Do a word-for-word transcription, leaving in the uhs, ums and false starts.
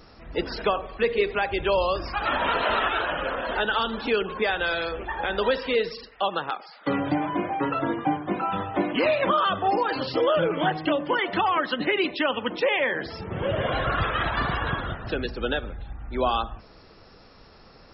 It's got flicky-flacky doors, an untuned piano, and the whiskey's on the house. Yeehaw, boys, a saloon! Let's go play cards and hit each other with chairs! So, Mister Benevolent, you are